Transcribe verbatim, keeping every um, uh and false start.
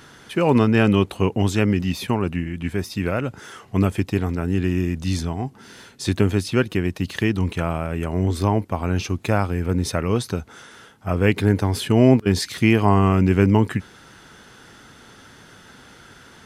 Tu vois, on en est à notre onzième édition là, du, du festival. On a fêté l'an dernier les dix ans. C'est un festival qui avait été créé donc, il, y a, il y a onze ans par Alain Chocard et Vanessa Lost, avec l'intention d'inscrire un événement culturel.